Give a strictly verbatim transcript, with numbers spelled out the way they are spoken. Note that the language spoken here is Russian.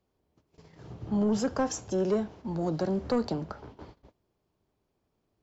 музыка в стиле модерн токинг